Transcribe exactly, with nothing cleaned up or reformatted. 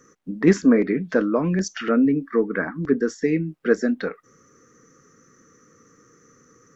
This made it the longest running program with the same presenter.